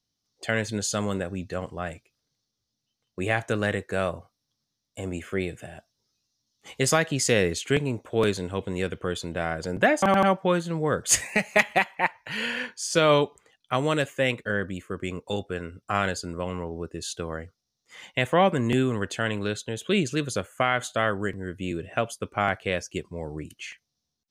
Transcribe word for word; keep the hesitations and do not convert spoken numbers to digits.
turn us into someone that we don't like. We have to let it go and be free of that. It's like he said, it's drinking poison, hoping the other person dies. And that's how poison works. So I want to thank Irby for being open, honest, and vulnerable with his story. And for all the new and returning listeners, please leave us a five-star written review. It helps the podcast get more reach.